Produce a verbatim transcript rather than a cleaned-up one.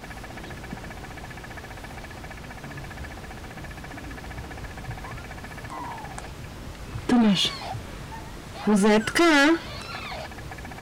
Tomasz, Zetka?